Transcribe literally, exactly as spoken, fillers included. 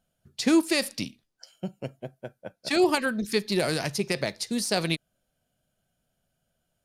two fifty. two hundred fifty dollars. I take that back. two seventy.